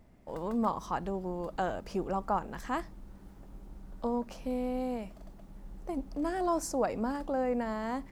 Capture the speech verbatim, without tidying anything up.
หมอขอดูเอ่อผิวเราก่อนนะคะโอเคแต่หน้าเราสวยมากเลยนะ